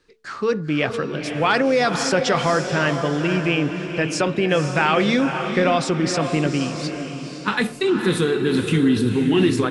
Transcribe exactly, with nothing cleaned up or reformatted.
could be effortless? Why do we have such a hard time believing that something of value could also be something of ease? I think there's a, there's a few reasons, but one is like,